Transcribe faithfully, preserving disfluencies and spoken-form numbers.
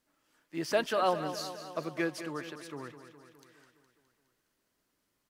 The essential elements of a good stewardship story.